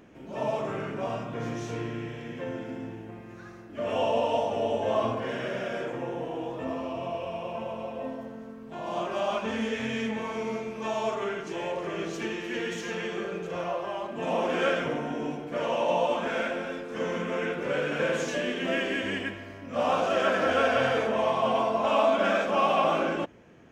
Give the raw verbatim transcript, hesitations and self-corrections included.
너를 만드신 여호와께로다. 하나님은 너를 지키시는 자, 너의 우편에 그를 대시니 낮에 해와